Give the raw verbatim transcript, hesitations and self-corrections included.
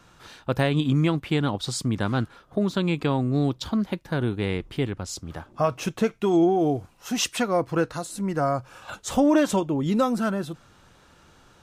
어, 다행히 인명피해는 없었습니다만 홍성의 경우 천 헥타르의 피해를 봤습니다. 아, 주택도 수십 채가 불에 탔습니다. 서울에서도 인왕산에서